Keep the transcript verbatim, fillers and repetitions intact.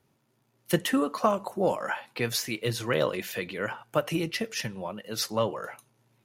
The two o'clock war gives the Israeli figure but the Egyptian one is lower.